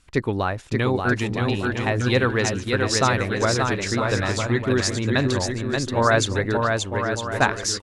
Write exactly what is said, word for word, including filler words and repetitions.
life, no urgent need has yet arisen for deciding whether to treat them as rigorously mental or as rigorous facts.